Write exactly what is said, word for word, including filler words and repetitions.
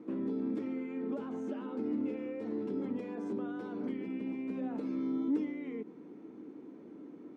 Ты в глаза мне не смотри.